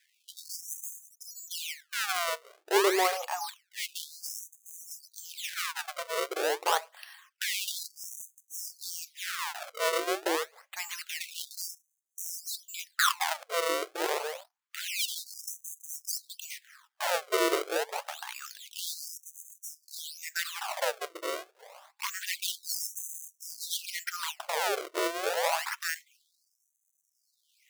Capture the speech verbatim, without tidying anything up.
In the morning, I would